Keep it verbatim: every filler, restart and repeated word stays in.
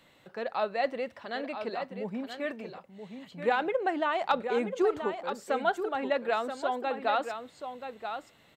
कर अवैध रेत खनन के खिलाफ मुहिम छेड़ दी है। ग्रामीण महिलाएं अब एकजुट होकर समस्त महिला ग्राम सौंगा विकास